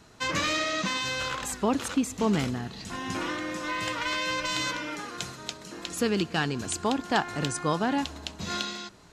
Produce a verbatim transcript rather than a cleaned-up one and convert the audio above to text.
Sportski spomenar. Sa velikanima sporta razgovara